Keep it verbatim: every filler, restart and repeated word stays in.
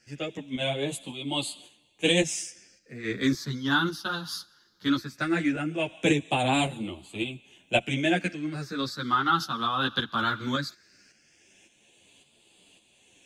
Esta por primera vez tuvimos tres eh, enseñanzas que nos están ayudando a prepararnos, ¿sí? La primera que tuvimos hace dos semanas hablaba de preparar nuestro